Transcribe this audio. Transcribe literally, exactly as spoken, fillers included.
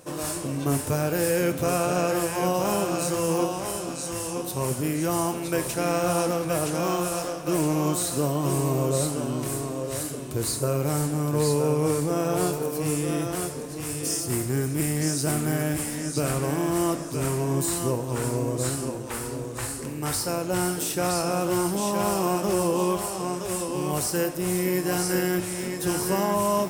من پر پروازو تا بیام به کربلا دوست دارم. پسرم رو وقتی سینه میزنه برات دوست دارم. مثلا شبها رو واسه دیدن تو خواب